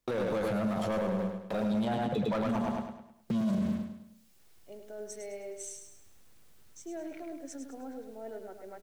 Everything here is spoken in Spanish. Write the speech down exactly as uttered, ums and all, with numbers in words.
puede ser mayor para niña, igual no. Mm. Entonces, sí, básicamente son como esos modelos matemáticos